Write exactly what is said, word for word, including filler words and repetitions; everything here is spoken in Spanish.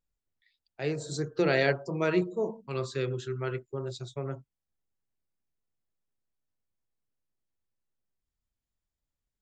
¿Ahí en su sector hay harto marisco o no se ve mucho el marisco en esa zona?